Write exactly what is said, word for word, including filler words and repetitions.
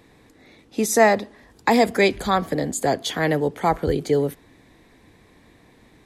He said, "I have great confidence that China will properly deal with